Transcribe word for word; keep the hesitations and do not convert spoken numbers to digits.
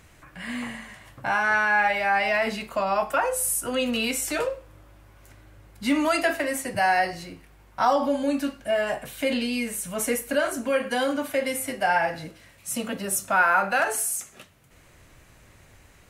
Ai, ai, ai, de copas, um início de muita felicidade, algo muito é, feliz, vocês transbordando felicidade. Cinco de espadas,